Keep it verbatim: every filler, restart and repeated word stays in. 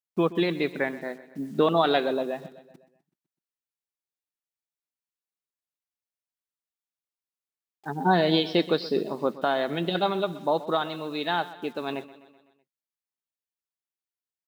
Totally different है, दोनों अलग अलग है। हाँ ऐसे कुछ होता है, मैं ज्यादा मतलब बहुत पुरानी मूवी ना आपकी, तो मैंने